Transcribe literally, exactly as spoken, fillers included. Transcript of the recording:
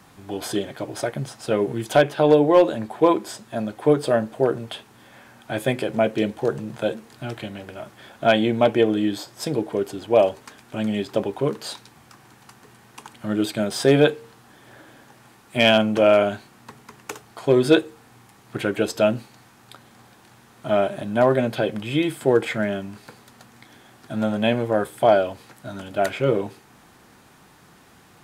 we'll see in a couple seconds. So we've typed hello world in quotes, and the quotes are important. I think it might be important that, okay, maybe not. Uh, you might be able to use single quotes as well, but I'm going to use double quotes. And we're just going to save it and uh, close it, which I've just done. Uh, and now we're going to type G Fortran, and then the name of our file, and then a dash O.